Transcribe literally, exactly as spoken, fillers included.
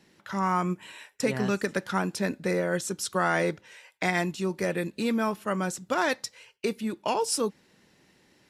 com. Take yes. a look at the content there, subscribe, and you'll get an email from us. But if you also